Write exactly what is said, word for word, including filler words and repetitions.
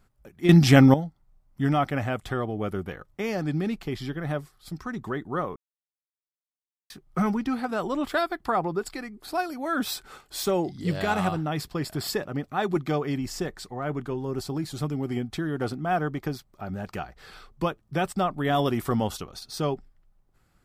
in general, you're not going to have terrible weather there. And in many cases, you're going to have some pretty great roads. We do have that little traffic problem that's getting slightly worse. So yeah. you've got to have a nice place to sit. I mean, I would go eighty-six or I would go Lotus Elise or something where the interior doesn't matter because I'm that guy. But that's not reality for most of us. So